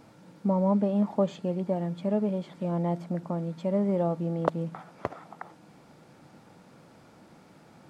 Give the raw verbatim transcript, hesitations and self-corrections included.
مامان به این خوشگلی دارم، چرا بهش خیانت میکنی؟ چرا زیر آبی میری؟